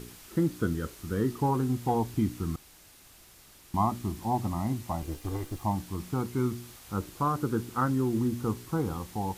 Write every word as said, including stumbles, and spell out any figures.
Kingston yesterday calling for peace in the march was organized by the Jamaica Council of Churches as part of its annual week of prayer for